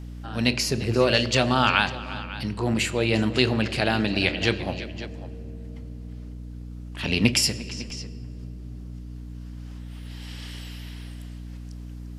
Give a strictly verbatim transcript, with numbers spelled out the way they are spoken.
ونكسب هذول الجماعة، نقوم شوية ننطيهم الكلام اللي يعجبهم، خلي نكسب.